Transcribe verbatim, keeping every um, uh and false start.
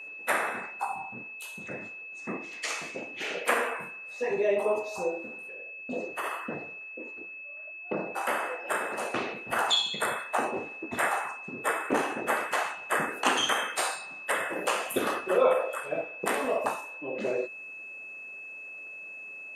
Second game, box serve.